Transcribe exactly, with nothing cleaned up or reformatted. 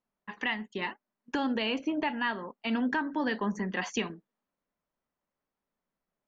a Francia, donde es internado en un campo de concentración.